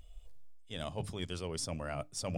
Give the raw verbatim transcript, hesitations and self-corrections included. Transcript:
you know, hopefully there's always somewhere out, someone